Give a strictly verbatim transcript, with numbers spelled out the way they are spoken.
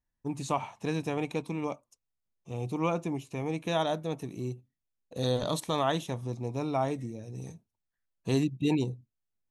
انت صح، انت لازم تعملي كده طول الوقت. يعني طول الوقت مش تعملي كده على قد ما تبقي ايه، آه اصلا عايشه في ان ده العادي يعني. هي دي الدنيا.